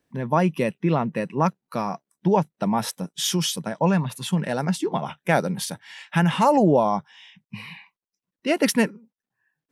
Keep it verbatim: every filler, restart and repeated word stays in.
ne vaikeat tilanteet lakkaa tuottamasta sussa tai olemasta sun elämässä Jumala käytännössä. Hän haluaa, tiedätkö ne,